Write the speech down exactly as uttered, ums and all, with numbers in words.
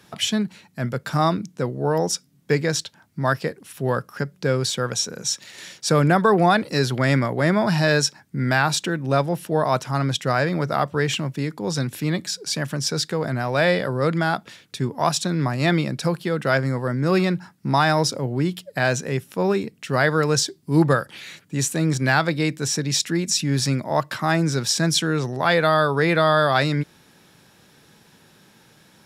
option and become the world's biggest market for crypto services. So number one is Waymo. Waymo has mastered level four autonomous driving with operational vehicles in Phoenix, San Francisco, and L A, a roadmap to Austin, Miami, and Tokyo, driving over a million miles a week as a fully driverless Uber. These things navigate the city streets using all kinds of sensors, LiDAR, radar, I M